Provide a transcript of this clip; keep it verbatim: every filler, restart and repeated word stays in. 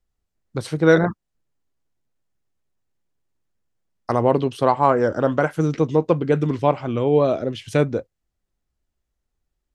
بس فكرة انا انا برضو بصراحه، يعني انا امبارح فضلت اتنطط بجد من الفرحه، اللي هو انا مش مصدق.